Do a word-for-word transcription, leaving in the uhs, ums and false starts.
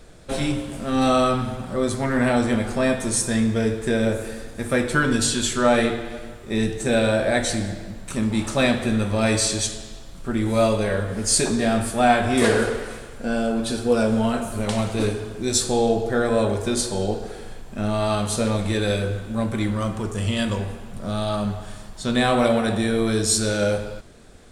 Um, I was wondering how I was going to clamp this thing, but uh, if I turn this just right, it uh, actually can be clamped in the vise just pretty well there. It's sitting down flat here, uh, which is what I want, because I want the, this hole parallel with this hole, um, so I don't get a rumpity rump with the handle. Um, so now what I want to do is uh,